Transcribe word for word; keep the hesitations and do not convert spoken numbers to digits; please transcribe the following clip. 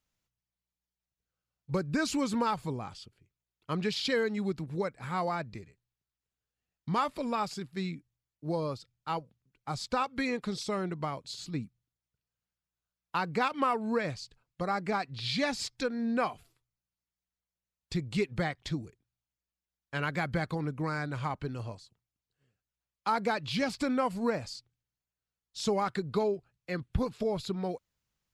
But this was my philosophy. I'm just sharing you with what how I did it. My philosophy was I, I stopped being concerned about sleep. I got my rest, but I got just enough to get back to it. And I got back on the grind to hop in the hustle. I got just enough rest so I could go and put forth some more